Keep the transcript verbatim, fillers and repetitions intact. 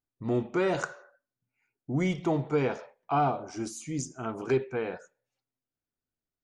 Mon père? Oui, ton père. Ah! je suis un vrai père.